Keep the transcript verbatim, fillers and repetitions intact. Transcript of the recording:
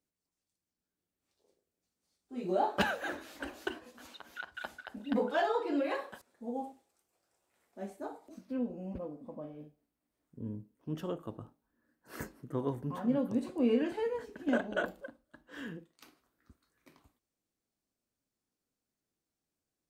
또 이거야? 뭐 빨간게 노냐? 먹어. 맛있어? 붙들고 먹는다고 봐봐 얘. 응, 훔쳐갈까봐. 너가 훔쳐. 아니라고 왜 자꾸 얘를 세뇌시키냐고.